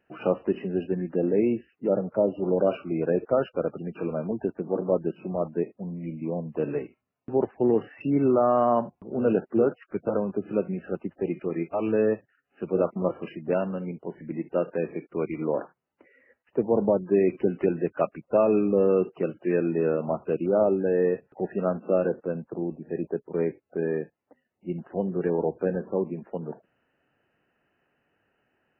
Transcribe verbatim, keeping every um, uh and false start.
cu șase sute cincizeci de mii de lei, iar în cazul orașului Recaș, care a primit cel mai mult, este vorba de suma de un milion de lei. Vor folosi la unele plăți pe care unitățile administrativ-teritoriale se văd acum la sfârșit de an în imposibilitatea efectuării lor. Este vorba de cheltuieli de capital, cheltuieli materiale, cofinanțare pentru diferite proiecte din fonduri europene sau din fonduri